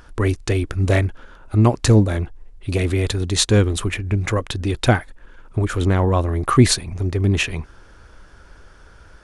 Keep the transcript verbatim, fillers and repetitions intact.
breathed deep, and then, and not till then, he gave ear to the disturbance which had interrupted the attack, and which was now rather increasing than diminishing.